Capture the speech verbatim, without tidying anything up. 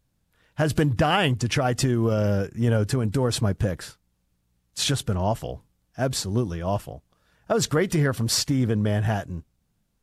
has been dying to try to, uh, you know, to endorse my picks. It's just been awful. Absolutely awful. That was great to hear from Steve in Manhattan.